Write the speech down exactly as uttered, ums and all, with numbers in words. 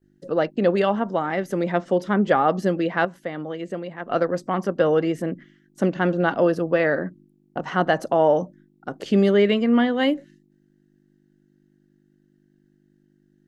like, you know, we all have lives and we have full-time jobs and we have families and we have other responsibilities. And sometimes I'm not always aware of how that's all accumulating in my life.